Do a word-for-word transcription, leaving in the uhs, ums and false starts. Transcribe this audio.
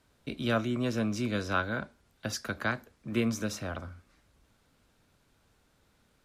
Hi ha línies en ziga-zaga, escacat, dents de serra.